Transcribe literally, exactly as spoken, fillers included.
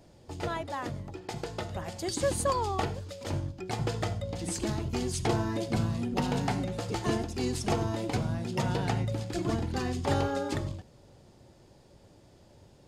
My band practiced a song. The sky is wide, wide, wide. The earth is wide, wide, wide. The one climbed up.